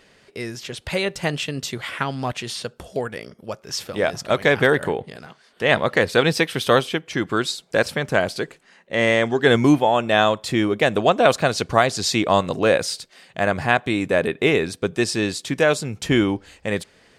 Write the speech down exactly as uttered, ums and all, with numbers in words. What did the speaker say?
is just pay attention to how much is supporting what this film yeah. is going okay, after, very cool. You know? Damn, okay, seventy-six for Starship Troopers. That's fantastic. And we're going to move on now to, again, the one that I was kind of surprised to see on the list, and I'm happy that it is, but this is two thousand two, and it's